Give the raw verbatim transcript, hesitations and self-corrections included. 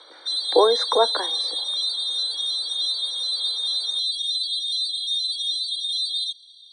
Поиск вакансий.